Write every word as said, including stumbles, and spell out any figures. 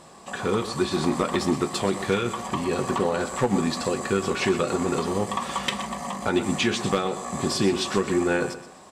curves. This isn't that isn't the tight curve. The uh, the guy has a problem with these tight curves. I'll show you that in a minute as well. And you can just about you can see him struggling there.